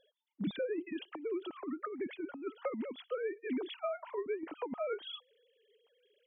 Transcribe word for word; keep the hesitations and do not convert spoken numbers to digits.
Zij is pilote voor de connectie aan de Arnhem-Vrij in de schaak voor wegen van huis.